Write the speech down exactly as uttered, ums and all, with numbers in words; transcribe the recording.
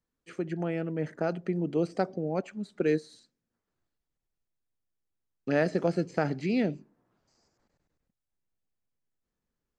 foi de manhã no mercado, o Pingo Doce tá com ótimos preços. É, você gosta de sardinha?